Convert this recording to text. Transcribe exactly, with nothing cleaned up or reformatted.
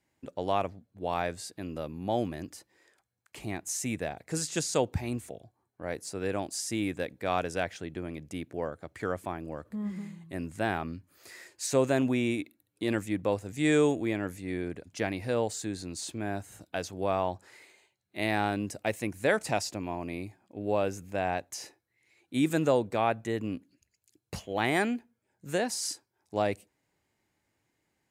A lot of wives in the moment can't see that because it's just so painful, right? So they don't see that God is actually doing a deep work, a purifying work mm-hmm. in them. So then we interviewed both of you. We interviewed Jenny Hill, Susan Smith as well. And I think their testimony was that even though God didn't plan this, like